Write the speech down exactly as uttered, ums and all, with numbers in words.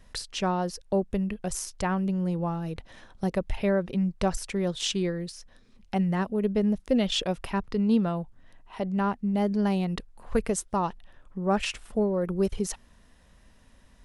jaws opened astoundingly wide, like a pair of industrial shears, and that would have been the finish of Captain Nemo, had not Ned Land, quick as thought, rushed forward with his